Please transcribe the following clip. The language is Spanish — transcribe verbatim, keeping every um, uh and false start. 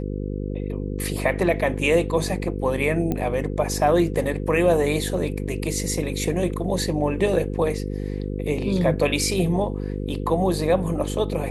Fíjate la cantidad de cosas que podrían haber pasado y tener prueba de eso, de, de qué se seleccionó y cómo se moldeó después el Mm. catolicismo y cómo llegamos nosotros a